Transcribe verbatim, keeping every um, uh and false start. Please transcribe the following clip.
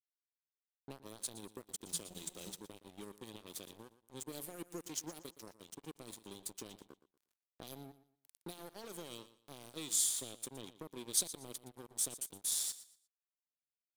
Not that that's any of Britain's concern these days, we're only European eyes anymore, because we have very British rabbit droppings, which are basically interchangeable. Um, now, olive oil uh, is, uh, to me, probably the second most important substance